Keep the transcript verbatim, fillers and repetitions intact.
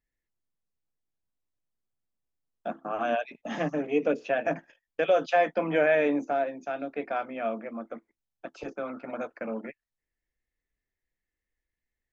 हाँ यार ये तो अच्छा है। चलो अच्छा है, तुम जो है इंसान इंसानों के काम ही आओगे, मतलब अच्छे से उनकी मदद करोगे।